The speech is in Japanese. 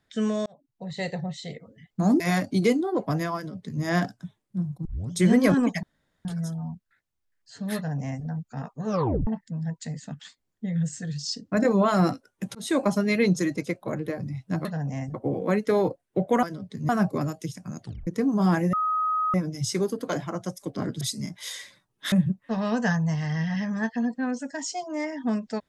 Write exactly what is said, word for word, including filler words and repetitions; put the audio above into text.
つも教えてほしいよね。なんで遺伝なのかね、ああいうのってね。なんか自分には無理な気がする。そうだね。なんか、うわーってなっちゃいそうな気がするし。まあでもまあ、年を重ねるにつれて結構あれだよね。なんか、そうだね、こう割と怒らないのってね、なくはなってきたかなと思って。でもまああれだよね。仕事とかで腹立つことあるとしね。そうだね。なかなか難しいね。本当